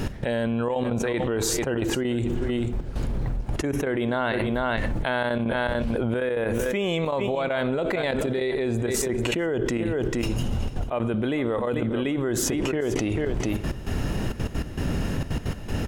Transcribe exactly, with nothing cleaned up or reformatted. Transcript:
in Romans eight verse thirty-three to thirty-nine. And, and the theme of what I'm looking at today is the security of the believer, or the believer's security.